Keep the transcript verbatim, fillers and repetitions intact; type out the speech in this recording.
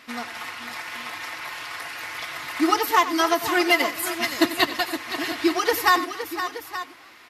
You would have had another three minutes. You would have had, would have had, would have had